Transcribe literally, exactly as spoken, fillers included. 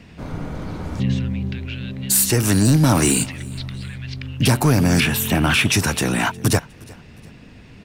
Ste vnímaví. Ďakujeme, že ste naši čitatelia. Vďa-